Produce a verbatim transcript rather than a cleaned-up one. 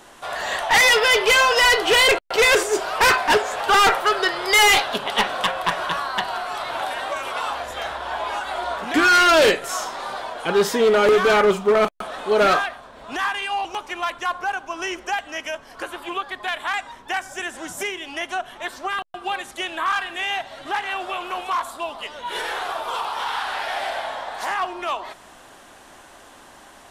Hey, Miguel got Jadakiss start from the neck. Good. I just seen all your battles, bro. What up? Now they all looking like y'all better believe that, nigga. Cause if you look at that hat, that shit is receding, nigga. It's round one, it's getting hot in here. Let it will know my slogan. Hell no.